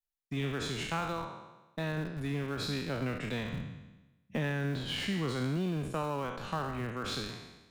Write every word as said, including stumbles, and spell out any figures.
the University of Chicago, and the University of Notre Dame. And she was a Nieman Fellow at Harvard University.